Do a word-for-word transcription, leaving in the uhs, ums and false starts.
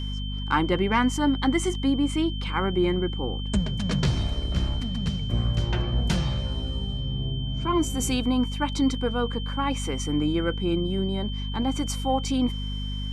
I'm Debbie Ransom, and this is B B C Caribbean Report. France this evening threatened to provoke a crisis in the European Union unless its fourteen